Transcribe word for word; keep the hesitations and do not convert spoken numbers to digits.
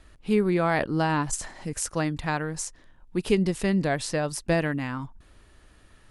"Here we are at last," exclaimed Hatteras. "We can defend ourselves better now."